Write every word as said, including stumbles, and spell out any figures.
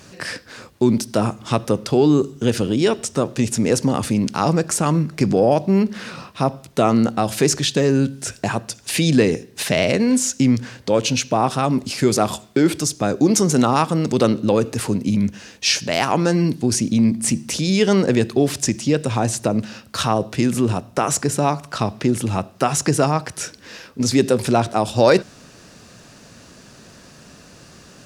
Und da hat er toll referiert. Da bin ich zum ersten Mal auf ihn aufmerksam geworden. Habe dann auch festgestellt, er hat viele Fans im deutschen Sprachraum. Ich höre es auch öfters bei unseren Seminaren, wo dann Leute von ihm schwärmen, wo sie ihn zitieren. Er wird oft zitiert, da heißt es dann, Karl Pilsel hat das gesagt, Karl Pilsel hat das gesagt. Und das wird dann vielleicht auch heute